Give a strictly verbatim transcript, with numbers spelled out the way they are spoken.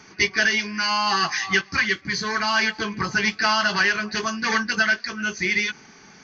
കരയുന്ന എത്ര എപ്പിസോഡായിട്ടും പ്രസവിക്കാതെ വയറം ചുമന്നുകൊണ്ട് നടക്കുന്ന സീരിയൽ